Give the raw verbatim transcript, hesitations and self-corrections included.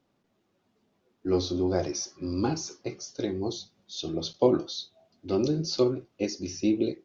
Los lugares más extremos son los polos, donde el Sol es visible